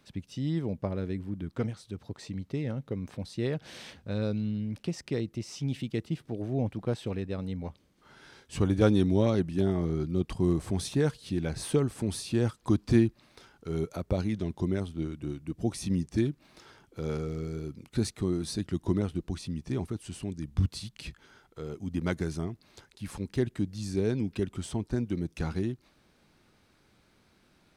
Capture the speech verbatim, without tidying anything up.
perspective. On parle avec vous de commerce de proximité, hein, comme Foncière. Euh, qu'est-ce qui a été significatif pour vous, en tout cas sur les derniers mois ? Sur les derniers mois, eh bien, euh, notre foncière, qui est la seule foncière cotée euh, à Paris dans le commerce de, de, de proximité, euh, qu'est-ce que c'est que le commerce de proximité ? En fait, ce sont des boutiques euh, ou des magasins qui font quelques dizaines ou quelques centaines de mètres carrés